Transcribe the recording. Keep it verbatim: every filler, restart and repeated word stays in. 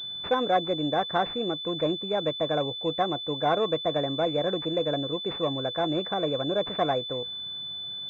ಅಸ್ಸಾಂ ರಾಜ್ಯದಿಂದ ಖಾಸಿ ಮತ್ತು ಜೈಂತಿಯಾ ಬೆಟ್ಟಗಳ ಒಕ್ಕೂಟ ಮತ್ತು ಗಾರೋ ಬೆಟ್ಟಗಳೆಂಬ ಎರಡು ಜಿಲ್ಲೆಗಳನ್ನು ರೂಪಿಸುವ ಮೂಲಕ ಮೇಘಾಲಯವನ್ನು ರಚಿಸಲಾಯಿತು.